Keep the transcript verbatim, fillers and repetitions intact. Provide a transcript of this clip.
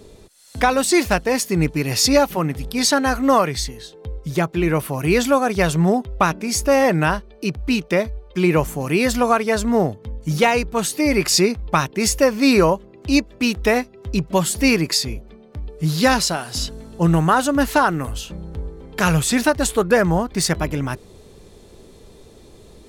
Καλώς ήρθατε στην υπηρεσία φωνητικής αναγνώρισης. Για πληροφορίες λογαριασμού πατήστε ένα ή πείτε πληροφορίες λογαριασμού. Για υποστήριξη πατήστε δύο ή πείτε υποστήριξη. Γεια σας, ονομάζομαι Θάνος. Καλώς ήρθατε στο demo της επαγγελματικής